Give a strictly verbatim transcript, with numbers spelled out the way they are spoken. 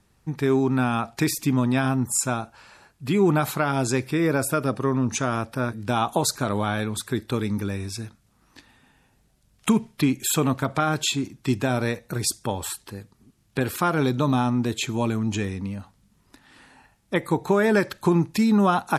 Una testimonianza di una frase che era stata pronunciata da Oscar Wilde, un scrittore inglese. Tutti sono capaci di dare risposte. Per fare le domande ci vuole un genio. Ecco, Coelet continua a